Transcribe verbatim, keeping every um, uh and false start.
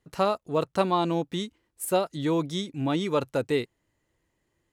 ಥ ವರ್ತಮಾನೋಽಪಿ ಸ ಯೋಗೀ ಮಯಿ ವರ್ತತೇ।